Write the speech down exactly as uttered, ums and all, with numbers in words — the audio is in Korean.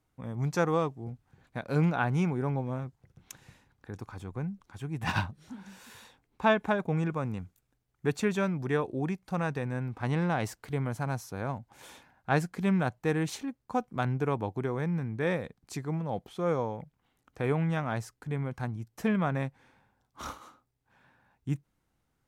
네, 문자로 하고 그냥 응 아니 뭐 이런 것만 하고. 그래도 가족은 가족이다. 팔팔공일 번님, 며칠 전 무려 오 리터나 되는 바닐라 아이스크림을 사놨어요. 아이스크림 라떼를 실컷 만들어 먹으려고 했는데 지금은 없어요. 대용량 아이스크림을 단 이틀 만에